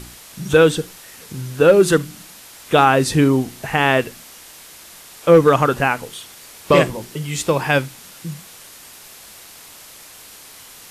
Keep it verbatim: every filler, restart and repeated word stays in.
those those are guys who had over one hundred tackles, both yeah, of them. And you still have